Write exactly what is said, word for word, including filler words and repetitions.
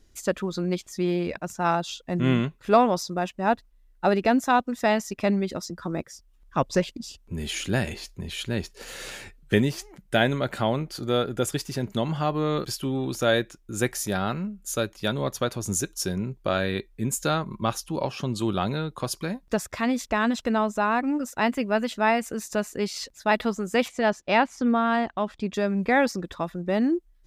Tattoos und nichts wie Asajj in mhm. Clone Wars zum Beispiel hat. Aber die ganz harten Fans, die kennen mich aus den Comics. Hauptsächlich. Nicht schlecht, nicht schlecht. Wenn ich deinem Account oder das richtig entnommen habe, bist du seit sechs Jahren, seit Januar zwanzig siebzehn bei Insta. Machst du auch schon so lange Cosplay? Das kann ich gar nicht genau sagen. Das Einzige, was ich weiß, ist, dass ich zwanzig sechzehn das erste Mal auf die German Garrison getroffen bin.